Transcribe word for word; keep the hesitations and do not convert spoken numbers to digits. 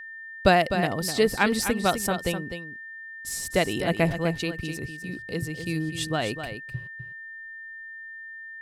But, but no, it's no, just, it's I'm just thinking I'm just about thinking something, something steady. steady. Like I feel like, like J P is a, is a huge, like, like